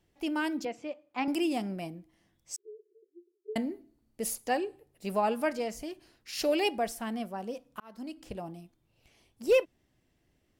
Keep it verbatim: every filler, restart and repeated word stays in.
शक्तिमान जैसे angry young man, pistol, revolver जैसे शोले बरसाने वाले आधुनिक खिलौने। ये